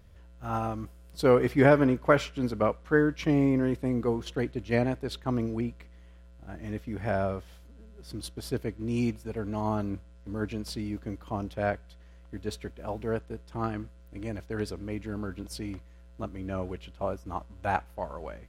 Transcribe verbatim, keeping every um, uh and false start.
Um, so if you have any questions about prayer chain or anything, go straight to Janet this coming week. Uh, and if you have some specific needs that are non-emergency, you can contact your district elder at that time. Again, if there is a major emergency, let me know. Wichita is not that far away.